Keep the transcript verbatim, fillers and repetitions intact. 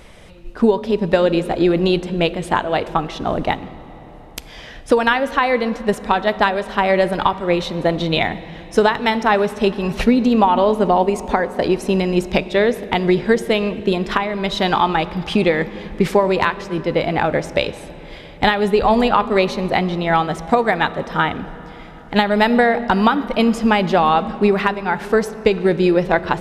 cool capabilities that you would need to make a satellite functional again. So when I was hired into this project, I was hired as an operations engineer. So that meant I was taking three D models of all these parts that you've seen in these pictures and rehearsing the entire mission on my computer before we actually did it in outer space. And I was the only operations engineer on this program at the time. And I remember a month into my job, we were having our first big review with our customers.